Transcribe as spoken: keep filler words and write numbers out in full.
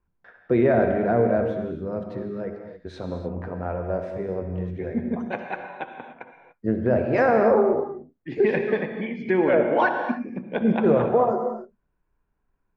But yeah, dude, I would absolutely love to. Like, just some of them come out of left field and just be like, just be like, yo, he's doing what? He's doing what?